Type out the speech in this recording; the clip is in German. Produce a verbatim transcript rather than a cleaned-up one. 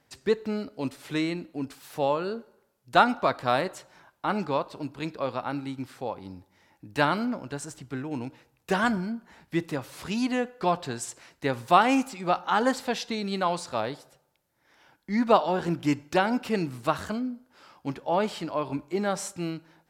Bitten und Flehen und voll Dankbarkeit an Gott und bringt eure Anliegen vor ihn. Dann, und das ist die Belohnung, dann wird der Friede Gottes, der weit über alles Verstehen hinausreicht, über euren Gedanken wachen und euch in eurem Innersten